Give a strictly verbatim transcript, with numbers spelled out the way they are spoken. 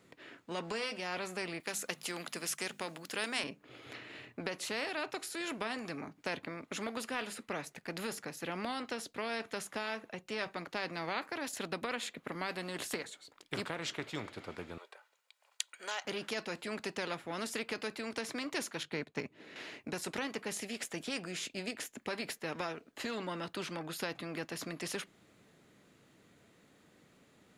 Labai geras dalykas atjungti viską ir pabūt ramiai. Bet čia yra toks su išbandymu. Tarkim, žmogus gali suprasti, kad viskas, remontas, projektas, ką atėjo penktadienio vakaras ir dabar aš iki pirmadienio ilsėsiuos. Ir ką reiškia atjungti tada, Genute? Na, reikėtų atjungti telefonus, reikėtų atjungtas mintis kažkaip tai. Bet supranti, kas įvyksta, jeigu iš, įvyksta, pavyksta, va, filmo metu žmogus atjungia tas mintis iš